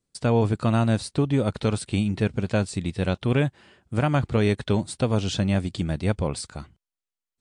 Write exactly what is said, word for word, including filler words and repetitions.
Zostało wykonane w studiu aktorskiej interpretacji literatury w ramach projektu Stowarzyszenia Wikimedia Polska.